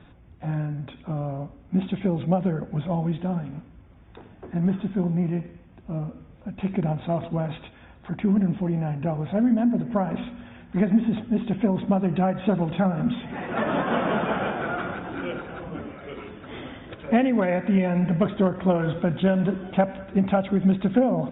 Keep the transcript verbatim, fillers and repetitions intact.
and uh, Mister Phil's mother was always dying, and Mister Phil needed uh, a ticket on Southwest for two hundred forty-nine dollars. I remember the price because Missus Mister Phil's mother died several times. Anyway, at the end, the bookstore closed, but Jen kept in touch with Mister Phil.